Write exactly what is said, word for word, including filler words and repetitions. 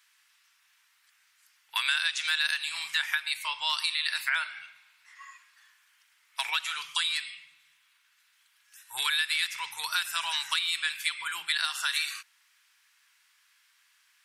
وما أجمل أن يمدح بفضائل الأفعال. الرجل الطيب هو الذي يترك أثرا طيبا في قلوب الآخرين.